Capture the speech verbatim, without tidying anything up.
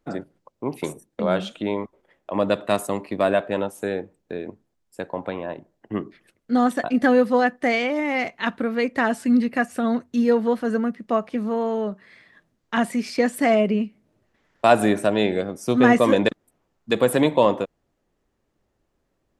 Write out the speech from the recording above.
Enfim, eu Sim. acho que é uma adaptação que vale a pena você, você, você acompanhar aí. Hum. Nossa, Ah, então eu vou até aproveitar a sua indicação e eu vou fazer uma pipoca e vou assistir a série. faz isso, amiga. Super Mas recomendo. Depois você me conta.